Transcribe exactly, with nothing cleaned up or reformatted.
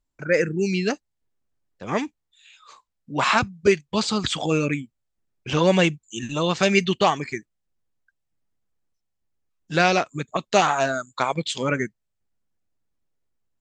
الراق الرومي ده، تمام، وحبه بصل صغيرين، اللي هو ما يب... اللي هو فاهم يدوا طعم كده. لا لا، متقطع آه، مكعبات صغيره جدا.